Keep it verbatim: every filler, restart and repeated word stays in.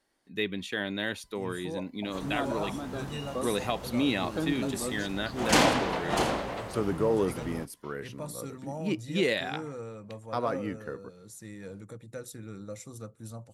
they've been sharing their stories, and you know that really really helps me out too, just hearing that their stories. So the goal is to be inspirational. Yeah. How about you, Cobra? C'est le capital, c'est la chose la plus importante.